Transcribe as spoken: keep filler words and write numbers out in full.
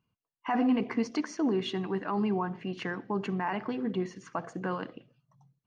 Having an acoustic solution with only one feature will dramatically reduce its flexibility.